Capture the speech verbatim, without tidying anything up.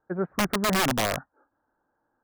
is a sweep of the handlebar.